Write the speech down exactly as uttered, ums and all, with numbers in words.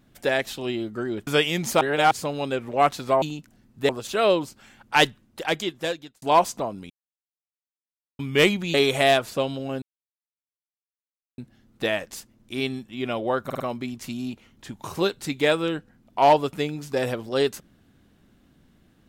to actually agree with. As an insider and out someone that watches all the shows, I, I get that gets lost on me. Maybe they have someone that's in, you know, work on B T E to clip together all the things that have led to